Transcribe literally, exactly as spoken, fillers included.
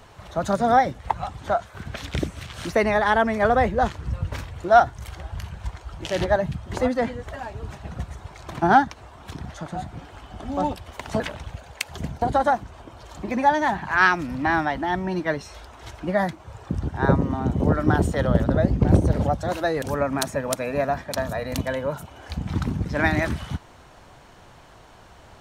छ छ छ भाइ छ बिस्तारै निकाल आरामले निकाल ल भाइ ल ल बिस्तारै निकाल बिस्तारै बिस्तारै हाँ छ छ छ छ छ निकाल निकाल न आम ना भाइ नामै निकालिस् निकाल आम गोल्डन मास्टर हो त भाइ मास्टरको बच्चा हो त भाइ गोल्डन मास्टरको बच्चा हेरिहाल केटा भाइले निकालेको यसरी निकाल